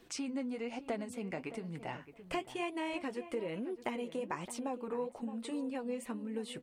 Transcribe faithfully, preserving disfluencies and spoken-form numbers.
짓는 일을 했다는 생각이 듭니다. 타티아나의 가족들은 딸에게 마지막으로 공주 인형을 선물로 주고